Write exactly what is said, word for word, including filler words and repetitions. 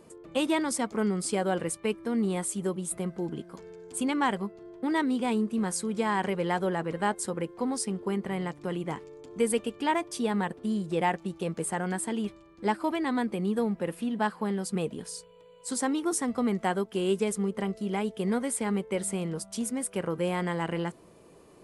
Ella no se ha pronunciado al respecto ni ha sido vista en público. Sin embargo, una amiga íntima suya ha revelado la verdad sobre cómo se encuentra en la actualidad. Desde que Clara Chia Martí y Gerard Piqué empezaron a salir, la joven ha mantenido un perfil bajo en los medios. Sus amigos han comentado que ella es muy tranquila y que no desea meterse en los chismes que rodean a la relación.